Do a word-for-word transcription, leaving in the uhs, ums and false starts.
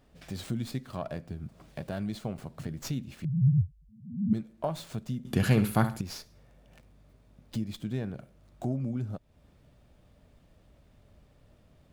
det selvfølgelig sikrer, at, at der er en vis form for kvalitet i filmen. Men også fordi det rent faktisk giver de studerende gode muligheder